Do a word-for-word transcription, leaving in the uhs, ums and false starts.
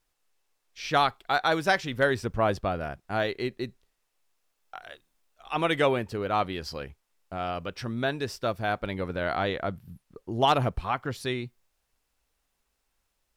Shock. I, I was actually very surprised by that. I it it. I, I'm gonna go into it, obviously, uh, but tremendous stuff happening over there. I, I a lot of hypocrisy.